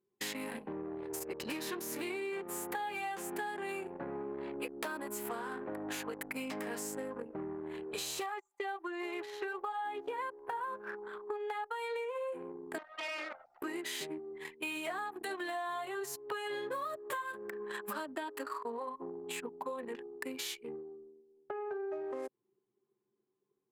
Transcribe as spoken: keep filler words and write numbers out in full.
Світлішим світ стає старий, і танець фат швидкий, красивий, і щастя вишиває птах у небо й літа пише. І я вдивляюсь пильно так, вгадати хочу колір тиші.